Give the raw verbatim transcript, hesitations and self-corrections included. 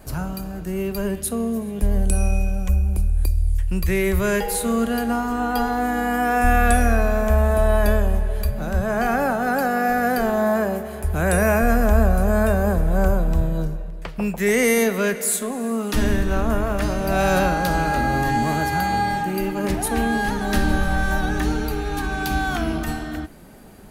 देव चोरला देव चोरला देव चोरला माझा देव चोरला।